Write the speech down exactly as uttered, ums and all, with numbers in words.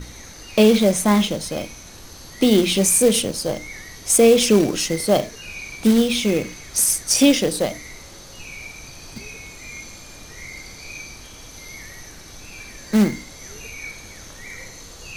A 是三十岁 ，B 是四十岁 ，C 是五十岁 ，D 是七十岁。嗯。